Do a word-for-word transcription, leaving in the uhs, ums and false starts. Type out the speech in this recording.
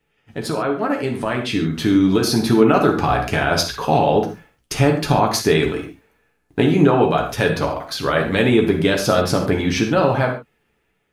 And so I want to invite you to listen to another podcast called TED Talks Daily. Now, you know about TED Talks, right? Many of the guests on Something You Should Know have